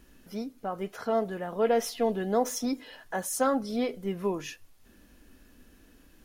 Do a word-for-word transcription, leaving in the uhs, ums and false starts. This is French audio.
Desservie par des trains de la relation de Nancy à Saint-Dié-des-Vosges.